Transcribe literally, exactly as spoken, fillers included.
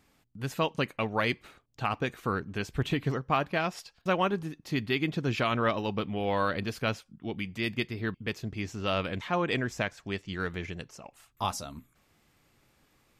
this felt like a ripe topic for this particular podcast. I wanted to, to dig into the genre a little bit more and discuss what we did get to hear bits and pieces of and how it intersects with Eurovision itself. Awesome.